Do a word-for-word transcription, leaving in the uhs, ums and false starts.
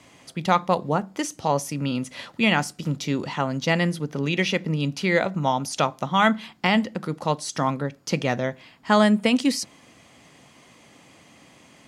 As we talk about what this policy means, we are now speaking to Helen Jennings with the leadership in the interior of Moms Stop the Harm and a group called Stronger Together. Helen, thank you so